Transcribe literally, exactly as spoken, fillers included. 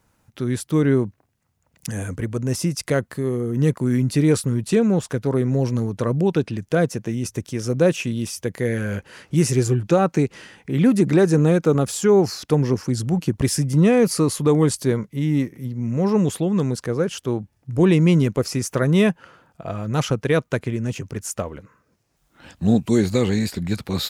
эту историю преподносить как некую интересную тему, с которой можно вот работать, летать. Это есть такие задачи, есть, такая, есть результаты. И люди, глядя на это, на все в том же Фейсбуке, присоединяются с удовольствием. И, и можем условно мы сказать, что более-менее по всей стране наш отряд так или иначе представлен. Ну, то есть даже если где-то по